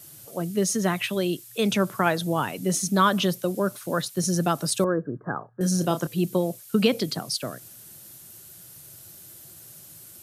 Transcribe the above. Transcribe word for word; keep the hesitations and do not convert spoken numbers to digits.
Like, this is actually enterprise-wide. This is not just the workforce. This is about the stories we tell. This is about the people who get to tell stories.